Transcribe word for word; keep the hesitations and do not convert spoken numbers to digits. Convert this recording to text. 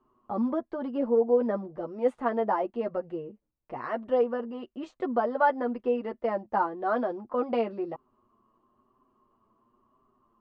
ಅಂಬತ್ತೂರಿಗೆ ಹೋಗೋ ನಮ್ ಗಮ್ಯಸ್ಥಾನದ ಆಯ್ಕೆಯ ಬಗ್ಗೆ ಕ್ಯಾಬ್ ಡ್ರೈವರ್ಗೆ ಇಷ್ಟ್ ಬಲವಾದ್ ನಂಬಿಕೆ ಇರುತ್ತೆ ಅಂತ ನಾನ್ ಅನ್ಕೊಂಡೇ ಇರ್ಲಿಲ್ಲ.